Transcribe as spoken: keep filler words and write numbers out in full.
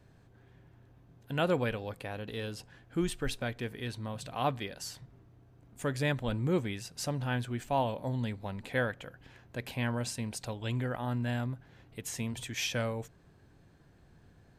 Another way to look at it is whose perspective is most obvious. For example, in movies, sometimes we follow only one character. The camera seems to linger on them. It seems to show